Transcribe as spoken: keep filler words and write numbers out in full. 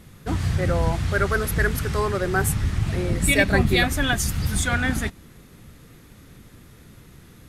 ¿no? Pero, pero bueno, esperemos que todo lo demás eh, sea tranquilo. ¿Tiene confianza en las instituciones de